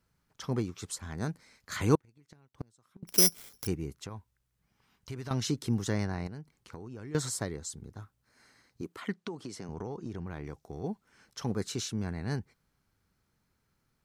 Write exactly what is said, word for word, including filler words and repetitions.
천구백육십사 년 가요 백일장을 통해서 함께 데뷔했죠. 데뷔 당시 김부자의 나이는 겨우 열여섯 살이었습니다. 이 팔도 기생으로 이름을 알렸고 천구백칠십 년에는